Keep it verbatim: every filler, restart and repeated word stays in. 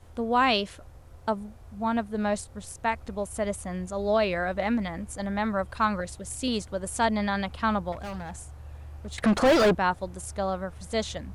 the wife of one of the most respectable citizens, a lawyer of eminence and a member of Congress, was seized with a sudden and unaccountable illness, which completely baffled the skill of her physician.